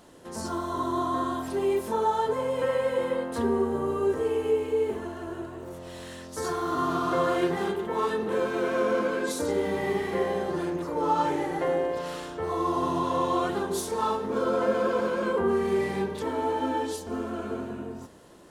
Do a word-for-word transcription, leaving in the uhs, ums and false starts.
Softly falling to the earth, silent wonder, still and quiet, autumn slumber, winter's birth.